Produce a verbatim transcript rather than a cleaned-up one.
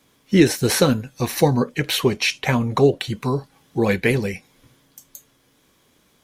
He is the son of former Ipswich Town goalkeeper Roy Bailey.